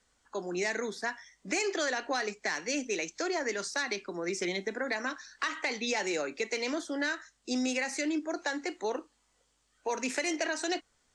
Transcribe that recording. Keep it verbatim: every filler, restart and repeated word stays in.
comunidad rusa, dentro de la cual está desde la historia de los zares, como dicen en este programa, hasta el día de hoy, que tenemos una inmigración importante por, por diferentes razones.